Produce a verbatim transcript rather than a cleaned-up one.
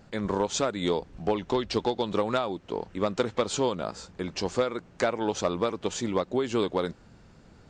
En Rosario, volcó y chocó contra un auto. Iban tres personas. El chofer Carlos Alberto Silva Cuello, de cuarenta